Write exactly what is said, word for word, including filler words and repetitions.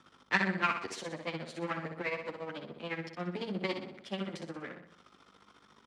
Adam knocked at Sir Nathaniel's door in the grey of the morning, and, on being bidden, came into the room.